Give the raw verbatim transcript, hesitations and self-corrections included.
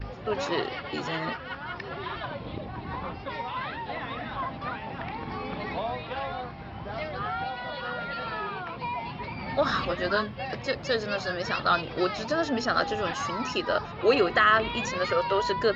不止已经。哇，我觉得这这真的是没想到，你我真的是没想到这种群体的，我以为大家疫情的时候都是各